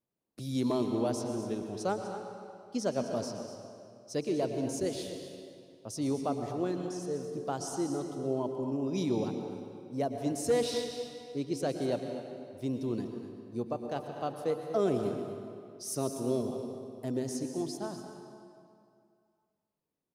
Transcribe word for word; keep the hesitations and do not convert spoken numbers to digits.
Pied mango si nous voulons comme ça, qui ça va passer? C'est qu'il y a une sèche. Parce qu'il n'y a pas besoin de sève qui passe dans le tronc pour nourrir. Il y a une sèche et qui ça qui a une tourner? Il n'y a pas capable de faire rien sans tronc. Eh bien, c'est comme ça.